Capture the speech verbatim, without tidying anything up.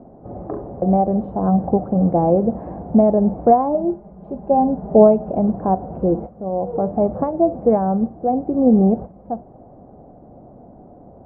Meron siyang cooking guide. Meron fries, chicken, pork, and cupcakes. So, for five hundred grams, twenty minutes.